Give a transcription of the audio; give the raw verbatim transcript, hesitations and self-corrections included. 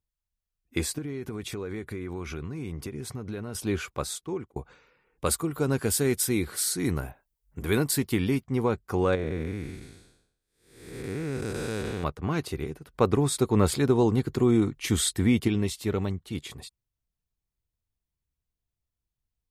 История этого человека и его жены интересна для нас лишь постольку, поскольку она касается их сына, двенадцатилетнего Клайва. От матери этот подросток унаследовал некоторую чувствительность и романтичность.